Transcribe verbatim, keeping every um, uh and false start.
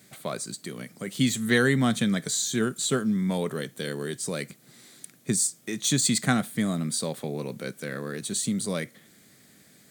Fuzz is doing. Like, he's very much in like a cer- certain mode right there where it's like his, it's just, he's kind of feeling himself a little bit there where it just seems like